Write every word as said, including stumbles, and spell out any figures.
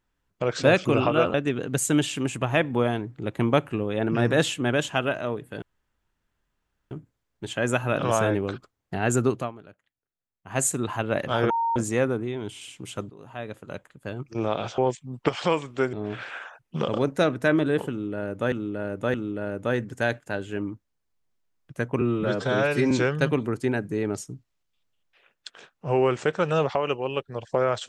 مالكش في باكل، لا الحراق؟ عادي، ب- بس مش مش بحبه يعني، لكن باكله يعني، ما امم. يبقاش ما يبقاش حراق قوي، فاهم؟ مش عايز احرق لساني معاك. برضه، يعني عايز ادوق طعم الاكل. احس الحراق الحرارة ايوه. الزيادة دي مش مش هتدوق حاجة في الاكل، فاهم؟ لا خلاص انت خلاص الدنيا. اه. طب لا. وانت بتعمل ايه في الدايت الدايت الدايت بتاعك بتاع الجيم؟ بتاكل بتاع بروتين الجيم، بتاكل بروتين قد ايه مثلا؟ هو الفكرة ان انا بحاول بقول لك نرفع